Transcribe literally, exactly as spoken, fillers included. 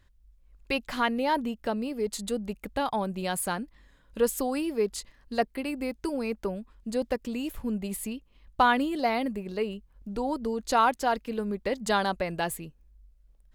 ਪਖਾਨਿਆਂ ਦੀ ਕਮੀ ਵਿੱਚ ਜੋ ਦਿੱਕਤਾਂ ਆਉਂਦੀਆਂ ਸਨ, ਰਸੋਈ ਵਿੱਚ ਲੱਕੜੀ ਦੇ ਧੂੰਏਂ ਤੋਂ ਜੋ ਤਕਲੀਫ਼ ਹੁੰਦੀ ਸੀ, ਪਾਣੀ ਲੈਣ ਦੇ ਲਈ ਦੋ ਦੋ, ਚਾਰ ਚਾਰ ਕਿਲੋਮੀਟਰ ਜਾਣਾ ਪੈਂਦਾ ਸੀ।